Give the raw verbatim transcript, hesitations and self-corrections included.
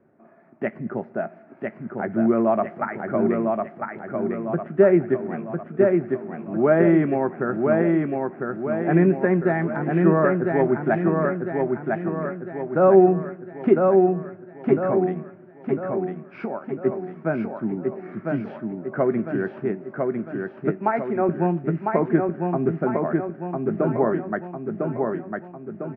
Technical stuff. Technical I do a lot of live coding. I do a lot of live coding. But today is different. But today is different. Way more personal. Way more personal. And in the same time, I'm sure it's what we flash. It's what we flash. So, kid, kid coding. Kid coding. Sure. It's fun to teach coding to your kids. Coding to your kids. But Mike, you know, won't be focused on the fun. Focus on the don't worry, Mike. On the don't worry, Mike. On the don't.